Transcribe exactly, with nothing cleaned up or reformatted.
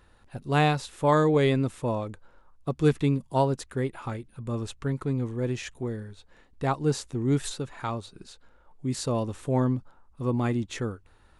At last, far away in the fog, uplifting all its great height above a sprinkling of reddish squares, doubtless the roofs of houses, we saw the form of a mighty church.